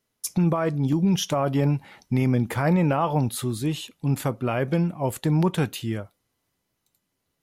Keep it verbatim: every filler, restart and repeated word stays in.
Die ersten beiden Jugendstadien nehmen keine Nahrung zu sich und verbleiben auf dem Muttertier.